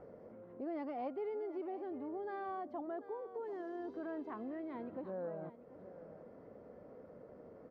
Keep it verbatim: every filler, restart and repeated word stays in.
이건 약간 애들 있는 집에서 누구나 정말 꿈꾸는 그런 장면이 아닐까 싶어요. 네.